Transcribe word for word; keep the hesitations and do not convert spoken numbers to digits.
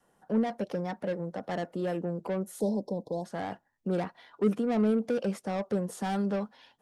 Una pequeña pregunta para ti, algún consejo que me puedas dar. Mira, últimamente he estado pensando